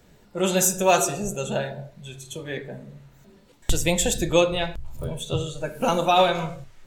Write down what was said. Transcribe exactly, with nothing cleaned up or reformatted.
Różne sytuacje się zdarzają w życiu człowieka. Przez większość tygodnia, powiem szczerze, że tak planowałem